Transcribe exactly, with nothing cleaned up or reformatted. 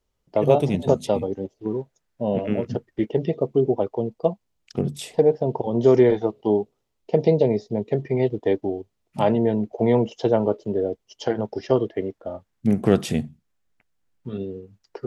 나가 그것도 차 찾자 괜찮지. 막 이런 식으로. 어, 음, 어차피 캠핑카 끌고 갈 거니까 그렇지. 태백산 그 언저리에서 또 캠핑장 있으면 캠핑해도 되고 아니면 공영 주차장 같은 데다 주차해놓고 쉬어도 되니까. 음, 그렇지. 음, 그